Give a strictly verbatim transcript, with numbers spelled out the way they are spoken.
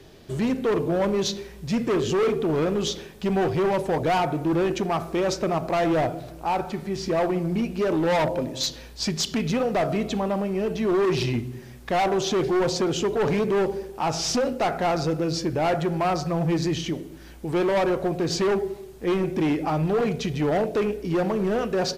Vitor Gomes, de dezoito anos, que morreu afogado durante uma festa na praia artificial em Miguelópolis. Se despediram da vítima na manhã de hoje. Carlos chegou a ser socorrido à Santa Casa da cidade, mas não resistiu. O velório aconteceu entre a noite de ontem e a manhã desta